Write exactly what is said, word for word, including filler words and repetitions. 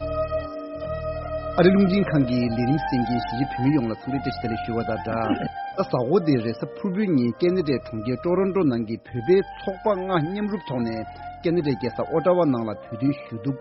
Arilungjin Khangi Liring Singi Shi Pyongyang la Tsuri Tishitali Shiwada da Asawode Resa Pubuni Candidate Tungi Toronto Nangi Pube Tsokpa Nga Nyamrup Tone Candidate Gesa Ottawa Nangla Pudi Shudu